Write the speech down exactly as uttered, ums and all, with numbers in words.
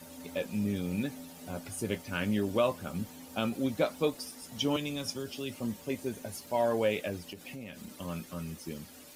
at noon uh, Pacific time. You're welcome. Um, we've got folks joining us virtually from places as far away as Japan on, on Zoom.